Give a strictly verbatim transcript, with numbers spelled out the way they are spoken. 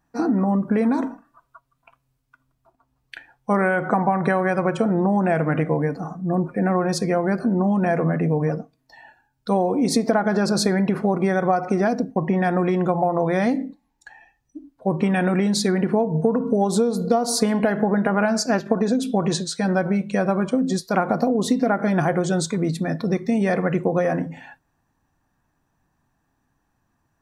Non planar, और compound क्या हो गया था बच्चों, नॉन एरोमेटिक हो गया था। नॉन प्लेनर होने से क्या हो गया था, नॉन एरोमेटिक हो गया था। तो इसी तरह का जैसा सेवेंटी फोर की अगर बात की जाए तो फोर्टीन एनोलिन कंपाउंड हो गया है, fourteen aniline seventy four would poses the same type of interference as forty six. Forty six के अंदर भी क्या था बच्चों, जिस तरह का था उसी तरह का इन हाइड्रोजन्स के बीच में। तो देखते हैं ये एरोमेटिक होगा या नहीं।